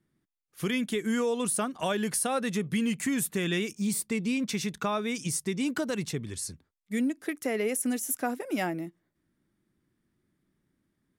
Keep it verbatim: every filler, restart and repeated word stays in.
Frink'e üye olursan aylık sadece bin iki yüz T L'ye istediğin çeşit kahveyi istediğin kadar içebilirsin. Günlük kırk T L'ye sınırsız kahve mi yani?